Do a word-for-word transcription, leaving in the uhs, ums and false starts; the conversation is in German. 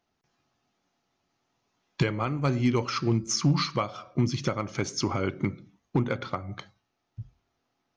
Der Mann war jedoch schon zu schwach, um sich daran festzuhalten, und ertrank.